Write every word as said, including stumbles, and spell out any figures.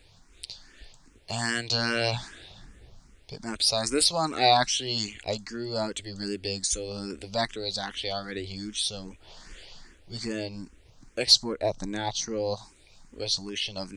And uh, bitmap size. This one I actually I grew out to be really big, so the, the vector is actually already huge. So we can export at the natural resolution of